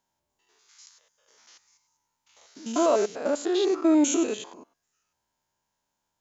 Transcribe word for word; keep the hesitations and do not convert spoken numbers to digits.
джой расскажи какую нибудь шуточку